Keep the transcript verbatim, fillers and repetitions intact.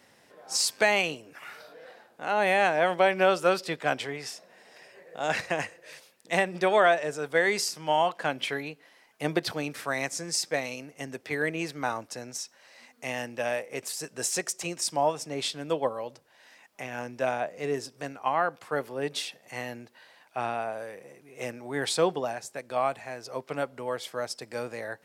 Spain. Oh, yeah, everybody knows those two countries. Uh, Andorra is a very small country in between France and Spain in the Pyrenees Mountains, and uh, it's the sixteenth smallest nation in the world, and uh, it has been our privilege, and uh, and we're so blessed that God has opened up doors for us to go there